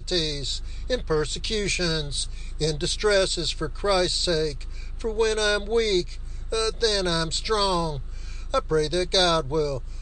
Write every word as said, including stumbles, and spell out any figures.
in persecutions, in distresses for Christ's sake. For when I'm weak, uh, then I'm strong. I pray that God will